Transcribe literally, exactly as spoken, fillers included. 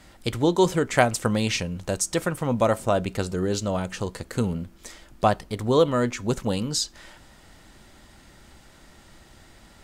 It will go through a transformation that's different from a butterfly because there is no actual cocoon, but it will emerge with wings.